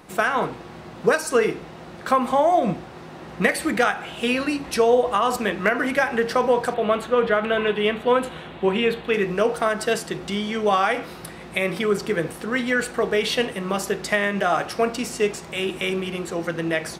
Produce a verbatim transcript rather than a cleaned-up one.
found. Wesley, come home. Next we got Haley Joel Osment. Remember he got into trouble a couple months ago driving under the influence? Well, he has pleaded no contest to D U I, and he was given three years probation and must attend uh, twenty-six A A meetings over the next